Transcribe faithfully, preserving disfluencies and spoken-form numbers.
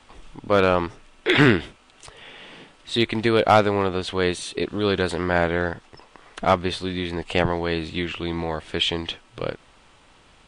But um, so you can do it either one of those ways. It really doesn't matter. Obviously, using the camera way is usually more efficient, but